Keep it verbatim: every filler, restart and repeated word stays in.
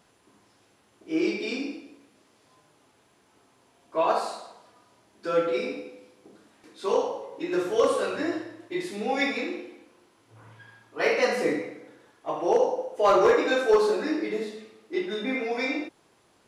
eighty cos thirty. So in the force and it's moving in right hand side. Appo for vertical force and it is it will be moving